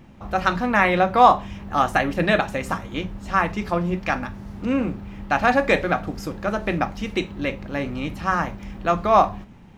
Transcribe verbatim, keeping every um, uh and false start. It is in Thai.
จะทำข้างในแล้วก็ใส่รีเทนเนอร์แบบใสๆใช่ที่เขาฮิตกันอ่ะอืมแต่ถ้าถ้าเกิดเป็นแบบถูกสุดก็จะเป็นแบบที่ติดเหล็กอะไรอย่างงี้ใช่แล้วก็